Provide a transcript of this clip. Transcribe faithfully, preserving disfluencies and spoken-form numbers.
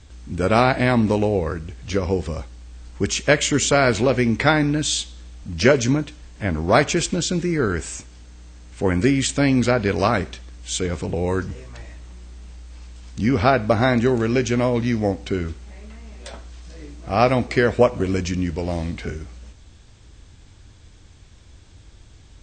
that I am the Lord Jehovah, which exercise loving kindness, judgment, and righteousness in the earth. For in these things I delight, saith the Lord. Amen. You hide behind your religion all you want to. Amen. I don't care what religion you belong to.